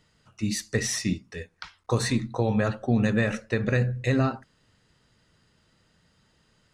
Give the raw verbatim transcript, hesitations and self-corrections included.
spessite, così come alcune vertebre e la